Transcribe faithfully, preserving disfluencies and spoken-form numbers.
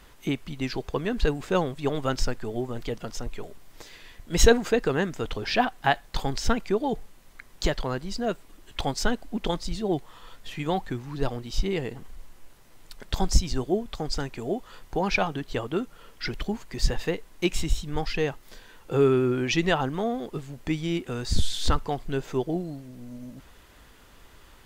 Et puis des jours premium, ça vous fait environ vingt-cinq euros, vingt-quatre vingt-cinq euros. Mais ça vous fait quand même votre chat à trente-cinq euros quatre-vingt-dix-neuf, trente-cinq ou trente-six euros, suivant que vous arrondissiez. Trente-six euros, trente-cinq euros pour un char de tier deux, je trouve que ça fait excessivement cher. Euh, généralement, vous payez euh, cinquante-neuf euros ou